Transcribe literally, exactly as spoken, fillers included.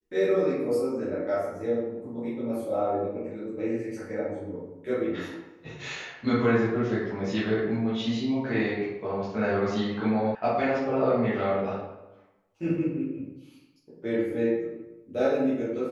pero de cosas de la casa, así algo como que un poquito más suave, ¿no? Porque en los países exageramos un poco. ¿Qué opinas? Me parece perfecto, me sirve muchísimo que, que podamos tener algo así como apenas para dormir, la verdad. Perfecto. Dale, Nico, entonces.